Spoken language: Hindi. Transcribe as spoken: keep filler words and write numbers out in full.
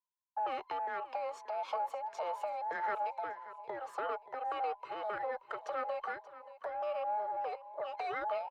स्टेशन से जैसे बाहर निकली, सड़क पर मैंने देखा कचरा देखा, मेरे मुंह में उल्टी आ गई।